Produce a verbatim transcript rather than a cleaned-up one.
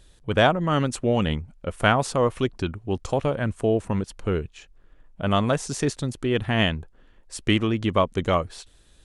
Without a moment's warning, a fowl so afflicted will totter and fall from its perch, and unless assistance be at hand, speedily give up the ghost.